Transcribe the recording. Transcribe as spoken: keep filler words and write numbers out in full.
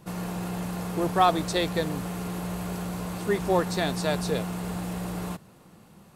we're probably taking three, four tenths, that's it.